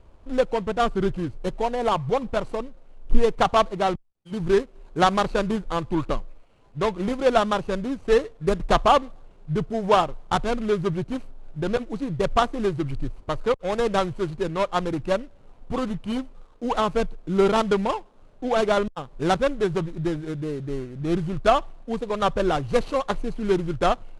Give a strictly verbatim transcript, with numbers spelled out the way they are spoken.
les compétences requises et qu'on ait la bonne personne qui est capable également de livrer la marchandise en tout le temps. Donc livrer la marchandise, c'est d'être capable de pouvoir atteindre les objectifs, de même aussi dépasser les objectifs. Parce qu'on est dans une société nord-américaine, productive, où en fait le rendement, ou également l'atteinte des, des, des, des, des résultats, ou ce qu'on appelle la gestion axée sur les résultats,